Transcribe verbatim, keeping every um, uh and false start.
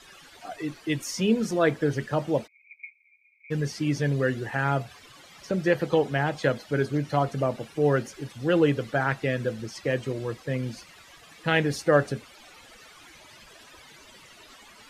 uh, it, it seems like there's a couple of in the season where you have some difficult matchups, but as we've talked about before, it's it's really the back end of the schedule where things kind of start to